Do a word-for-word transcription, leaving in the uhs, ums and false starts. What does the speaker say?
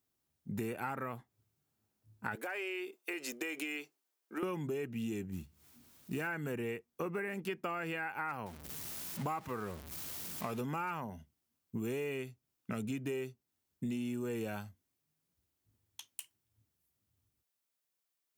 dị arọ. A gaghị ejide gị ruo mgbe ebighị ebi. Ya mere, obere nkịta ọhịa ahụ gbapụrụ. Ọdụm ahụ wee nọgide n'iwe ya.